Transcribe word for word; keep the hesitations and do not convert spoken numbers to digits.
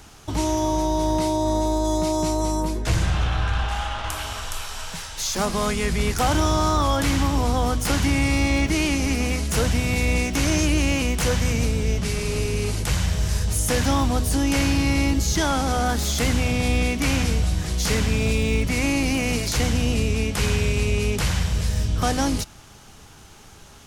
شبای بیقراریمو تو دیدی تو دیدی تو دیدی صدامو توی این شهر شنیدی شنیدی شنیدی حالا